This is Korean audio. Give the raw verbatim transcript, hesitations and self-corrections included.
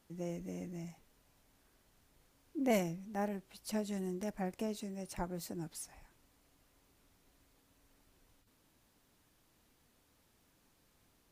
네네네. 네, 나를 비춰주는데 밝게 해주는데 잡을 순 없어요.